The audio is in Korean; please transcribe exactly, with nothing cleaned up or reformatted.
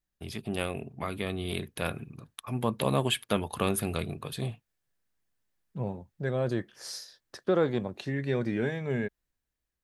이제 그냥 막연히 일단 한번 떠나고 싶다 뭐 그런 생각인 거지. 어, 내가 아직 특별하게 막 길게 어디 여행을